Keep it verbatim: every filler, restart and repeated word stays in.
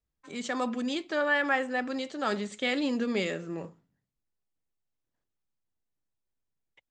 E chama bonito, né? Mas não é bonito, não. Diz que é lindo mesmo.